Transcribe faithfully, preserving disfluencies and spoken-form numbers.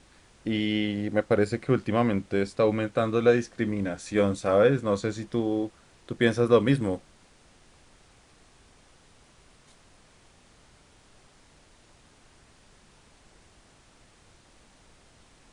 Y me parece que últimamente está aumentando la discriminación, ¿sabes? No sé si tú, tú piensas lo mismo.